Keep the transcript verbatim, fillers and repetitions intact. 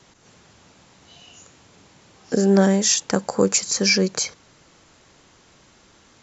знаешь так хочется жить